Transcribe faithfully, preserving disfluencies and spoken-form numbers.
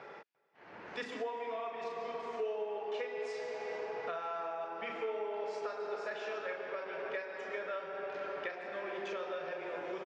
This warming up is good for kids. Uh, before starting the session, everybody get together, get to know each other, having a good